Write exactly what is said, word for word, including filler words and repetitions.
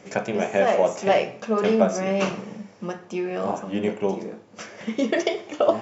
besides like clothing brand materials of material Uniqlo